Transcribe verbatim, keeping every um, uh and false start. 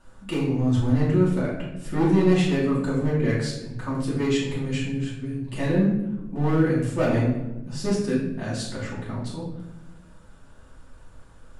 Game laws went into effect through the initiative of Governor Dix and Conservation Commissioners Van Kennen, Moore, and Fleming, assisted as special counsel.